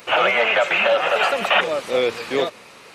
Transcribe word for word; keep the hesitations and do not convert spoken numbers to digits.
Evet, yok.